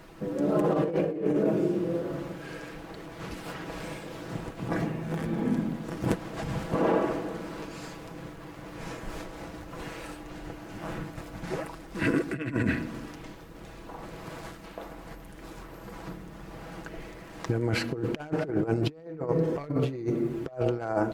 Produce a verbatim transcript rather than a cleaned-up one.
Abbiamo ascoltato il Vangelo, oggi parla